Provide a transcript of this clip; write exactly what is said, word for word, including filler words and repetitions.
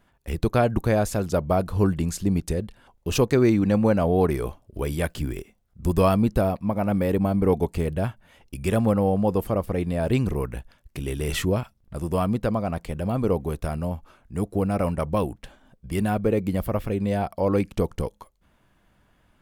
ehituka nduka ya Salzburg Holdings Limited ucoke wiyune mwena wa urio wa Iyakiwe. Thutha wa mita magana meri ma mirongo kenda igira mwena wa umotho barabara-ini ya Ring Road Kileleshwa, na thutha wa mita magana kenda ma mirongo itano ni ukuona roundabout thie na mbere nginya barabara-ini ya Oloitoktok.